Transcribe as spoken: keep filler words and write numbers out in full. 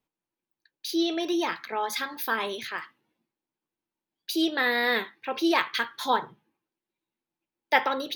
พี่ไม่ได้อยากรอช่างไฟค่ะพี่มาเพราะพี่อยากพักผ่อนแต่ตอนนี้